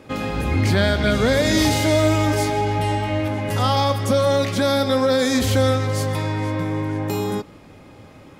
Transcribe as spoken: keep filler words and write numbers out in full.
Generations after generations